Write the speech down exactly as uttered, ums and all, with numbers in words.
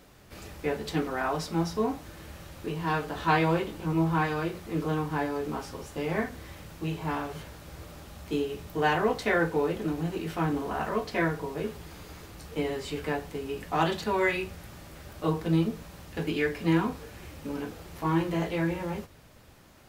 We have the temporalis muscle. We have the hyoid, homohyoid, and glenohyoid muscles there. We have the lateral pterygoid, and the way that you find the lateral pterygoid is you've got the auditory opening of the ear canal. You want to find that area right